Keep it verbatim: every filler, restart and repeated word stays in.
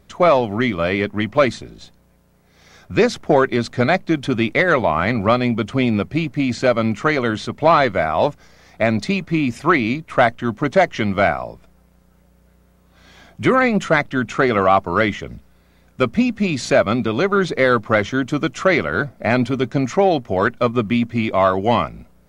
twelve relay it replaces. This port is connected to the air line running between the P P seven trailer supply valve and T P three tractor protection valve. During tractor-trailer operation, the P P seven delivers air pressure to the trailer and to the control port of the B P R one.